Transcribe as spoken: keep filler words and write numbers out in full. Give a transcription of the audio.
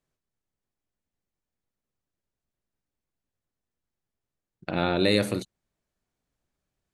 آه ليا في